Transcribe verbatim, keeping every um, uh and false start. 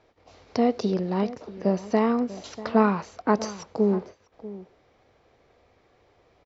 Study like the science class at school.